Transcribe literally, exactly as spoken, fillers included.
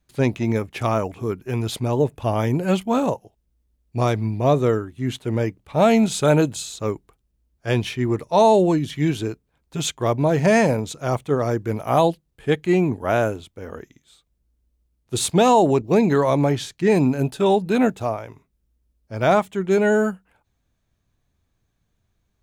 thinking of childhood in the smell of pine as well. My mother used to make pine-scented soap, and she would always use it to scrub my hands after I'd been out picking raspberries. The smell would linger on my skin until dinner time, and after dinner,